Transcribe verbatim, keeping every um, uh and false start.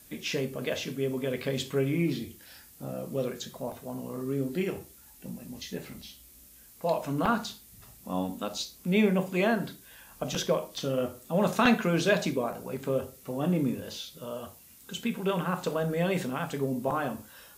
its shape, I guess you'll be able to get a case pretty easy. Uh, whether it's a cloth one or a real deal, don't make much difference. Apart from that, well, that's near enough the end. I've just got, uh, I want to thank Rossetti, by the way, for, for lending me this, because uh, people don't have to lend me anything. I have to go and buy them.